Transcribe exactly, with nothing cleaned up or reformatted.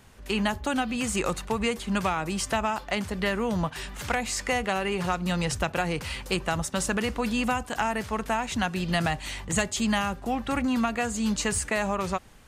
I na to nabízí odpověď nová výstava Enter the Room v pražské galerii hlavního města Prahy. I tam jsme se byli podívat a reportáž nabídneme. Začíná kulturní magazín Českého rozhlasu.